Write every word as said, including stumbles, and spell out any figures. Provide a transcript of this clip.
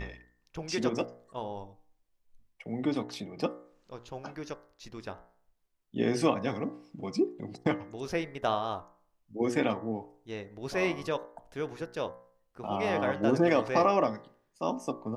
네. 종교적 지도자? 어, 종교적 지도자? 어 종교적 지도자. 예수 아니야 그럼? 뭐지? 누구야? 모세입니다. 모세라고. 예, 모세의 아, 기적 들어보셨죠? 그 홍해를 아 가른다는 그 모세가 모세. 파라오랑 싸웠었구나.